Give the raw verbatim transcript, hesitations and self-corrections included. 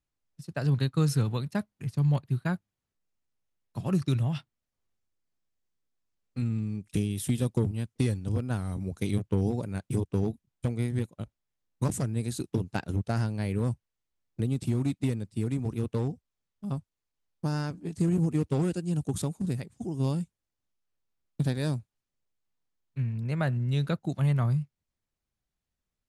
Nó sẽ tạo ra một cái cơ sở vững chắc để cho mọi thứ khác có được từ nó à? Ừm, thì suy cho cùng nhé, tiền nó vẫn là một cái yếu tố gọi là yếu tố trong cái việc gọi là góp phần lên cái sự tồn tại của chúng ta hàng ngày đúng không? Nếu như thiếu đi tiền là thiếu đi một yếu tố. Đúng không? Và thiếu đi một yếu tố thì tất nhiên là cuộc sống không thể hạnh phúc được rồi. Em thấy thế không? Ừ, nếu mà như các cụ vẫn hay nói,